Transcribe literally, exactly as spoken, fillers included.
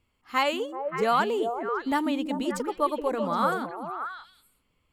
Hi jolly! நாம இன்னைக்கு பீச்சுக்கு போக போறோமா?